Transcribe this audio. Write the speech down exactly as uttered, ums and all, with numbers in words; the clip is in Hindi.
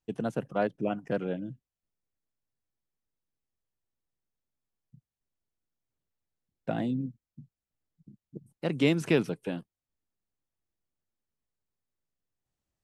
इतना सरप्राइज प्लान कर रहे हैं। टाइम। यार गेम्स खेल सकते हैं।